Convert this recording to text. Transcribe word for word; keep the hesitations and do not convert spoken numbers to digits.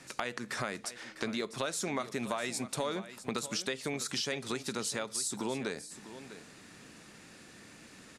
Eitelkeit, denn die Erpressung macht den Weisen toll und das Bestechungsgeschenk richtet das Herz zugrunde.